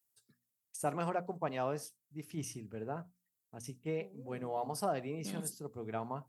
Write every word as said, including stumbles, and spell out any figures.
Estar mejor acompañado es difícil, ¿verdad? Así que, bueno, vamos a dar inicio a nuestro programa